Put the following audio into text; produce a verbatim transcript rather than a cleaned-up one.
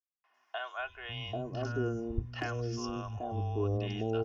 I'm agreeing. I'm agreeing. Thanks for more. This